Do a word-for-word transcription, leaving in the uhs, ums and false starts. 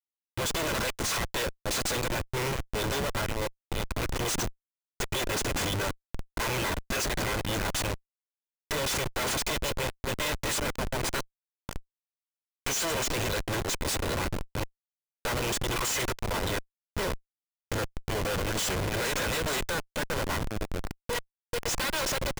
måske når der rigtig træt der, og så tænker man, men det var bare noget, jeg kan bruge, det bliver næsten finere. Mange langt, der skal man lige have sådan. Det er også fedt, der er forskellige, men det er det, som er på grund af. Du sidder måske heller ikke med, og spiser noget ret. Der er man måske lidt for sygt på vej hjem. Eller du har været lidt søvn, eller et eller andet, jeg ved ikke, der kan være mange. Det starter jo sådan,